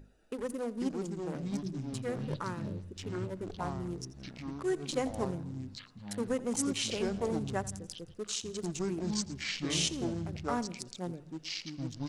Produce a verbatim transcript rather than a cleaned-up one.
It was an obedient voice, tearful eyes that should have been on these good gentlemen to witness the shameful injustice with which she was treated. She, an honest woman,